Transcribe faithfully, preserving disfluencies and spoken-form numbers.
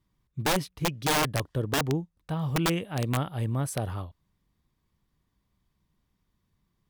ᱵᱮᱥ ᱴᱷᱤᱠᱜᱮᱭᱟ ᱰᱟᱠᱛᱟᱨ ᱵᱟᱹᱵᱩ ᱛᱟᱦᱚᱞᱮ ᱟᱭᱢᱟ ᱟᱭᱢᱟ ᱥᱟᱨᱦᱟᱣ᱾